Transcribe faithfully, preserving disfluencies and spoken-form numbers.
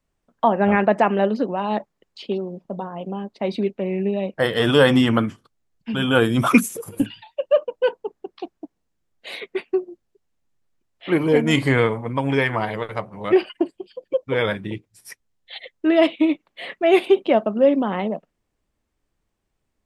ออกจากงานประครับจำแล้วรู้สึกว่าชิลสบายมากใช้ชีวิตไปเรื่อยไอ้ไอ้เรื่อยนี่มันเรื่อยๆนี่มัน เรื่ๆ อย เป็นๆนี่คือมันต้องเลื่อยไม้ป่ะครับหรือว่าเลื่อยอะไรดีเรื่อยไม่ไม่เกี่ยวกับเรื่อยไม้แบบ